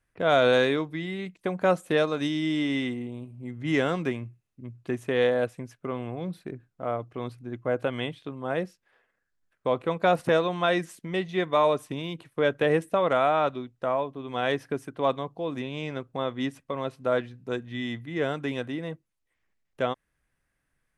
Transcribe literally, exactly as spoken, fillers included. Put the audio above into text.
Cara, eu vi que tem um castelo ali em Vianden. Não sei se é assim que se pronuncia, a pronúncia dele corretamente e tudo mais. Qual que é um castelo mais medieval, assim, que foi até restaurado e tal, tudo mais, que é situado numa colina, com uma vista para uma cidade da- de Vianden ali, né?